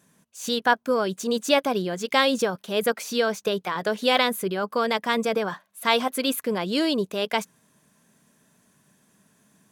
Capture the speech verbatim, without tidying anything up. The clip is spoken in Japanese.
シーパップ をいちにちあたりよじかん以上継続使用していたアドヒアランス良好な患者では再発リスクが優位に低下し